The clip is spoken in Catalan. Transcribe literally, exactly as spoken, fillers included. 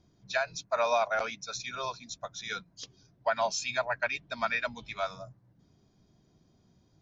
Mitjans per a la realització de les inspeccions, quan els siga requerit de manera motivada.